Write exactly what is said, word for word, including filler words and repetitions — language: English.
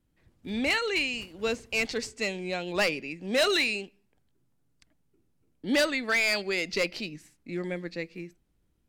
Millie was interesting young lady. Millie, Millie ran with Jay Keith. You remember Jay Keith?